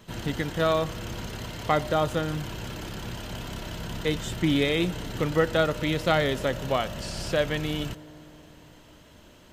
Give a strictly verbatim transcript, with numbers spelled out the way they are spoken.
You can tell five thousand H P A. Convert that to P S I is like what? seventy